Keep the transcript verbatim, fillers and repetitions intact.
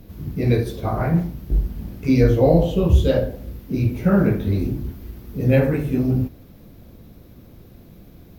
in its time, he has also set eternity in every human